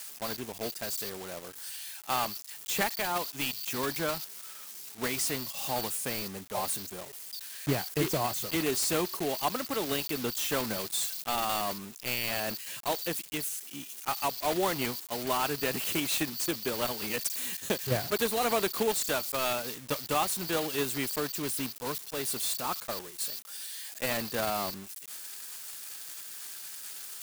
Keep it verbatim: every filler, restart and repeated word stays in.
want to do the whole test day or whatever, um, check out the Georgia Racing Hall of Fame in Dawsonville. Yeah, it's it, awesome. It is so cool. I'm going to put a link in the show notes, um, and I'll, if if I'll, I'll warn you, a lot of dedication to Bill Elliott. Yeah. But there's a lot of other cool stuff. Uh, Dawsonville is referred to as the birthplace of stock car racing, and um,